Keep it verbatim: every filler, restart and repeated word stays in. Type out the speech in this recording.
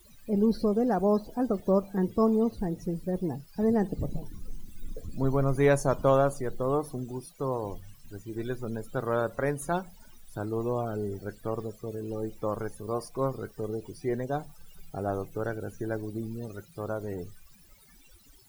el uso de la voz al doctor Antonio Sánchez Bernal. Adelante, por favor. Muy buenos días a todas y a todos. Un gusto recibirles en esta rueda de prensa. Saludo al rector doctor Eloy Torres Orozco, rector de Cusiénega, a la doctora Graciela Gudiño, rectora de